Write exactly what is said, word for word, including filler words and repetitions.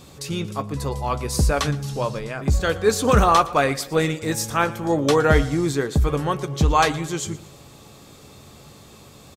up until August seventh, twelve A M We start this one off by explaining it's time to reward our users. For the month of July, users who